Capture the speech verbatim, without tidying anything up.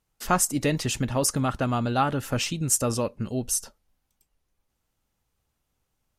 Fast identisch mit hausgemachter Marmelade verschiedenster Sorten Obst.